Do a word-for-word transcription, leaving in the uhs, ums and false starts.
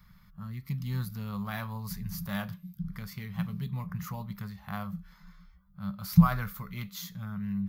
Uh, you could use the levels instead, because here you have a bit more control because you have uh, a slider for each um,